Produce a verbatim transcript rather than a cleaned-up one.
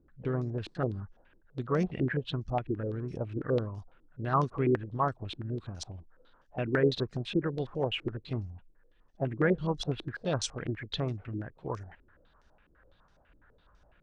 During this summer, the great interest and popularity of the Earl, now created Marquess of Newcastle, had raised a considerable force for the king, and great hopes of success were entertained from that quarter.